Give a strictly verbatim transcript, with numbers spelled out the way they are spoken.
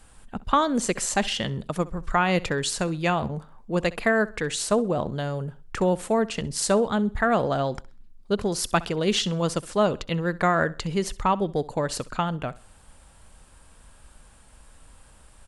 Upon the succession of a proprietor so young, with a character so well known, to a fortune so unparalleled, little speculation was afloat in regard to his probable course of conduct.